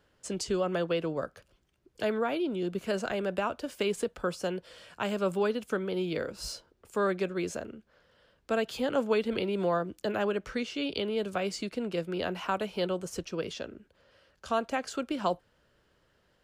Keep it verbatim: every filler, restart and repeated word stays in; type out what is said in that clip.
listen to on my way to work. I'm writing you because I am about to face a person I have avoided for many years, for a good reason. But I can't avoid him anymore, and I would appreciate any advice you can give me on how to handle the situation. Context would be helpful.